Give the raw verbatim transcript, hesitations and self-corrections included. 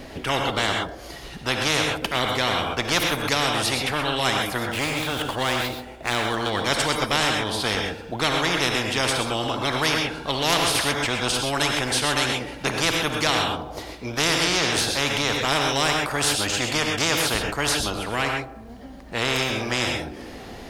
We talk about the gift of God. The gift of God is eternal life through Jesus Christ our Lord. That's what the Bible said. We're going to read it in just a moment. We're going to read a lot of scripture this morning concerning the gift of God. That is a gift. I like Christmas. You give gifts at Christmas, right? Amen.